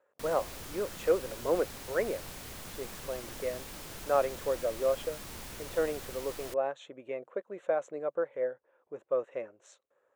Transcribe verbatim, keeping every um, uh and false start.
Well, you have chosen a moment to bring him, she exclaimed again, nodding towards Alyosha, and turning to the looking-glass she began quickly fastening up her hair with both hands.